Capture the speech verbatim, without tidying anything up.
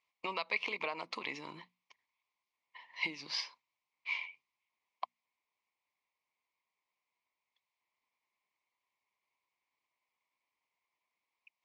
Não dá pra equilibrar a natureza, né? Risos.